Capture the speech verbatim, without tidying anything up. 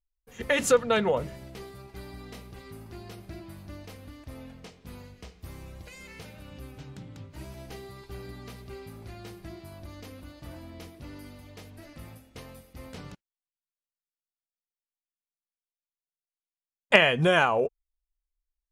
eight seven nine one. And now,